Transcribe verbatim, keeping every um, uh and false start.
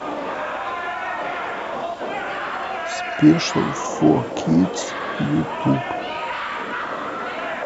спешл фо кидс ютуб